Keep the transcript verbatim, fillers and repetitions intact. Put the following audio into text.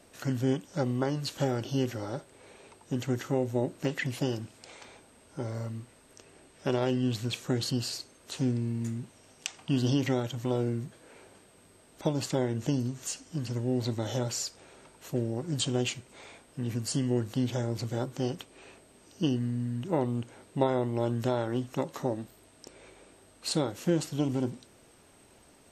convert a mains powered hairdryer into a twelve volt battery fan. Um, and I use this process to use a hairdryer to blow polystyrene beads into the walls of my house for insulation. And you can see more details about that in on my online diary dot com. So, first a little bit of